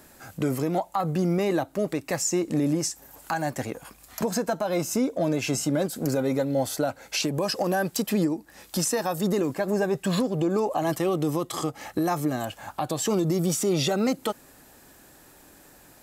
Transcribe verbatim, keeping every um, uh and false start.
de vraiment abîmer la pompe et casser l'hélice à l'intérieur. Pour cet appareil-ci, on est chez Siemens, vous avez également cela chez Bosch, on a un petit tuyau qui sert à vider l'eau car vous avez toujours de l'eau à l'intérieur de votre lave-linge. Attention, ne dévissez jamais totalement.